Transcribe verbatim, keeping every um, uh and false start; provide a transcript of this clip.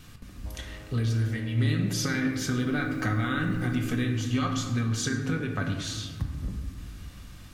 L'esdeveniment s'ha celebrat cada any a diferents llocs del centre de París.